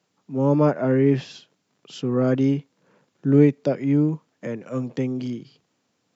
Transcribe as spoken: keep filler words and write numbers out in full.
Mohamed Ariff Suradi Lui Tuck Yew and Ang Teck Bee